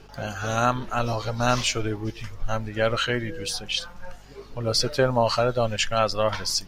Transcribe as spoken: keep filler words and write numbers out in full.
هم علاقمند شده بودیم، همدیگر رو خیلی دوست داشتیم. خلاصه ترم آخر دانشگاه از راه رسیدیم.